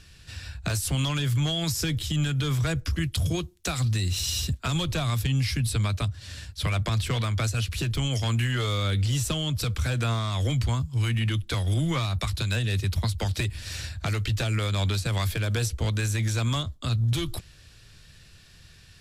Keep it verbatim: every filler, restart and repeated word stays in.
à son enlèvement, ce qui ne devrait plus trop tarder. Un motard a fait une chute ce matin sur la peinture d'un passage piéton rendu euh, glissante près d'un rond-point rue du Docteur Roux à Parthenay. Il a été transporté à l'hôpital Nord de Sèvres à Fay-la-Besse pour des examens de